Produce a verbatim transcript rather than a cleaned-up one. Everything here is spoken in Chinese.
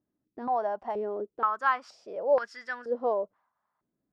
当我的朋友倒在血泊之中之后，